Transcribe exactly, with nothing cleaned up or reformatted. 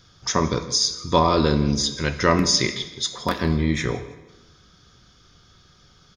Trumpets, violins and a drum set is quite unusual.